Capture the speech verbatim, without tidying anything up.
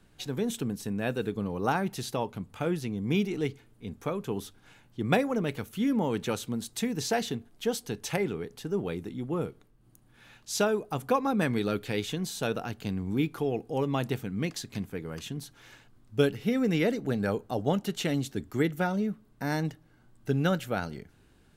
of instruments in there that are going to allow you to start composing immediately in Pro Tools. You may want to make a few more adjustments to the session just to tailor it to the way that you work. So I've got my memory locations so that I can recall all of my different mixer configurations, but here in the edit window I want to change the grid value and the nudge value.